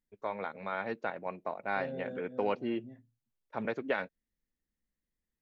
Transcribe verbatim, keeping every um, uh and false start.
กองหลังมาให้จ่ายบอลต่อได้เอออย่างเงี้ยหรือเออตัวที่อะไรเงี้ยทำได้ทุกอย่าง